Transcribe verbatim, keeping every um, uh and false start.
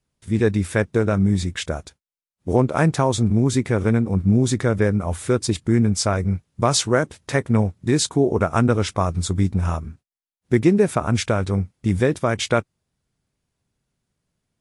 Wieder die Fête de la Musique statt. Rund tausend Musikerinnen und Musiker werden auf vierzig Bühnen zeigen, was Rap, Techno, Disco oder andere Sparten zu bieten haben. Beginn der Veranstaltung, die weltweit statt